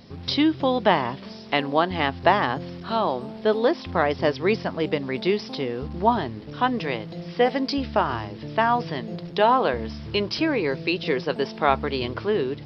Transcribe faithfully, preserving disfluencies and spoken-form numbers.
two full baths, and one half bath home, the list price has recently been reduced to one hundred seventy-five thousand dollars. Interior features of this property include